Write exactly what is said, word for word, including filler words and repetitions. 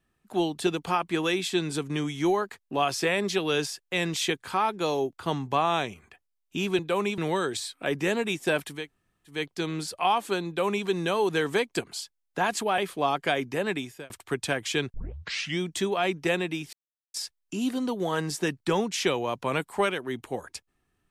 equal to the populations of New York, Los Angeles, and Chicago combined. Even don't even worse, identity theft vic- victims often don't even know they're victims. That's why LifeLock Identity Theft Protection protects you to identity thefts, even the ones that don't show up on a credit report.